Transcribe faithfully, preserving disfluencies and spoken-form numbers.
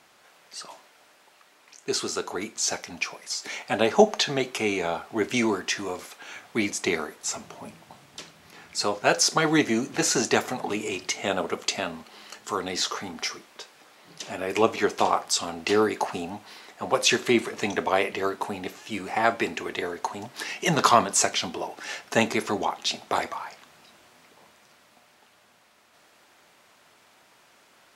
So this was a great second choice. And I hope to make a uh, review or two of Reed's Dairy at some point. So that's my review. This is definitely a ten out of ten for an ice cream treat. And I'd love your thoughts on Dairy Queen. And what's your favorite thing to buy at Dairy Queen if you have been to a Dairy Queen in the comments section below. Thank you for watching. Bye-bye.